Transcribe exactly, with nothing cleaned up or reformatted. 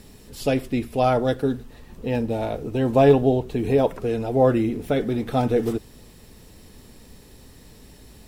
safety fly record, and uh, they're available to help. And I've already, in fact, been in contact with